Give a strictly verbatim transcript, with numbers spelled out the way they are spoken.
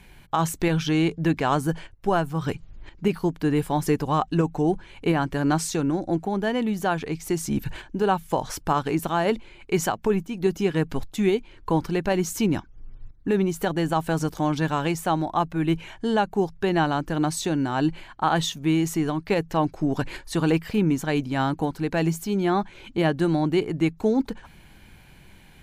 aspergés de gaz poivré. Des groupes de défense des droits locaux et internationaux ont condamné l'usage excessif de la force par Israël et sa politique de tirer pour tuer contre les Palestiniens. Le ministère des Affaires étrangères a récemment appelé la Cour pénale internationale à achever ses enquêtes en cours sur les crimes israéliens contre les Palestiniens et à demander des comptes